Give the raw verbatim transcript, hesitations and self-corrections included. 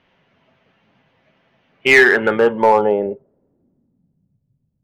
Here in the mid-morning